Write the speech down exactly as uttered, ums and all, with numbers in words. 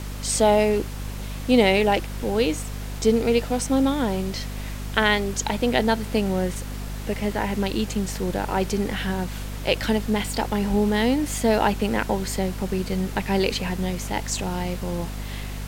So, you know, like, boys didn't really cross my mind. And I think another thing was, because I had my eating disorder, I didn't have, it kind of messed up my hormones, so I think that also probably didn't, like, I literally had no sex drive or